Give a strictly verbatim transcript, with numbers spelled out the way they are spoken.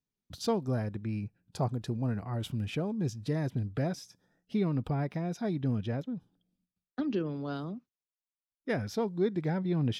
So glad to be talking to one of the artists from the show, Miss Jasmine Best, here on the podcast. How you doing, Jasmine? I'm doing well. Yeah, so good to have you on the